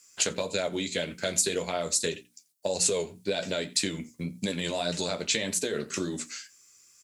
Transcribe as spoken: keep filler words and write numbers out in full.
of that weekend, Penn State, Ohio State, also that night too. Nittany Lions will have a chance there to prove